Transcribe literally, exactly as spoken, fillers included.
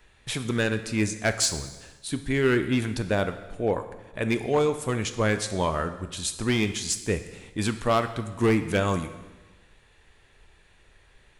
The flesh of the manatee is excellent, superior even to that of pork, and the oil furnished by its lard, which is three inches thick, is a product of great value.